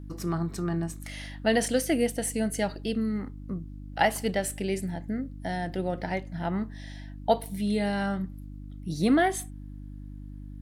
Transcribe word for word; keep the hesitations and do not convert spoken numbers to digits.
so zu machen zumindest. Weil das Lustige ist, dass wir uns ja auch eben, als wir das gelesen hatten, äh, darüber unterhalten haben, ob wir jemals